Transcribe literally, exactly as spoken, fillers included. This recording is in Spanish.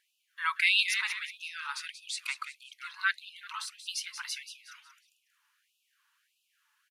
Lo que he experimentado al hacer música y convertirla en otros es impresionante.